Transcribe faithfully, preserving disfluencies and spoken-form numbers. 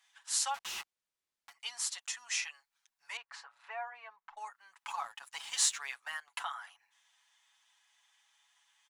Such an institution makes a very important part of the history of mankind.